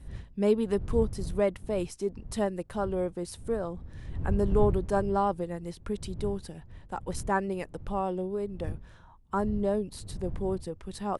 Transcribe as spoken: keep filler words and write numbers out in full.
Maybe the porter's red face didn't turn the colour of his frill, and the Lord of Dunlavin and his pretty daughter, that was standing at the parlour window, unknowns to the porter, put out